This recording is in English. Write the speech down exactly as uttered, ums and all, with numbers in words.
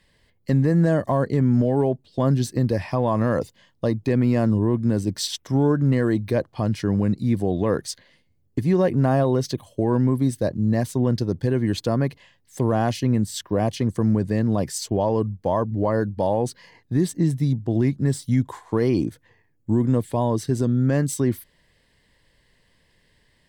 And then there are immoral plunges into hell on earth, like Demian Rugna's extraordinary gut puncher When Evil Lurks. If you like nihilistic horror movies that nestle into the pit of your stomach, thrashing and scratching from within like swallowed barbed-wired balls, this is the bleakness you crave. Rugna follows his immensely